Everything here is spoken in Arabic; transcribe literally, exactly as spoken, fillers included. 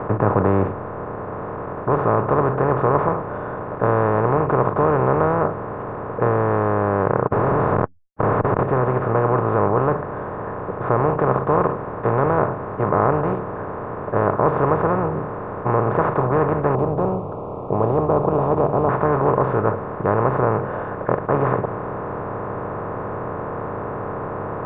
انت هاخد ايه؟ بص على الطلب التاني بصراحة آه يعني ممكن اختار ان انا آه كده هتيجي في دماغي برضه زي ما بقولك. فممكن اختار ان انا يبقى عندي آه قصر مثلا مساحته كبيرة جدا جدا ومليان بقى كل حاجة انا احتاجها جوه القصر ده. يعني مثلا آه اي حاجة